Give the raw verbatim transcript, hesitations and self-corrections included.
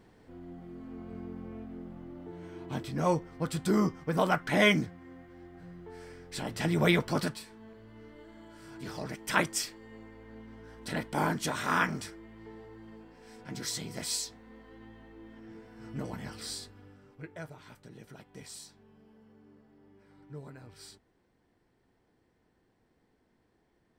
I don't know what to do with all that pain. Shall I tell you where you put it? You hold it tight till it burns your hand. And you say this: no one else will ever have to live like this. No one else.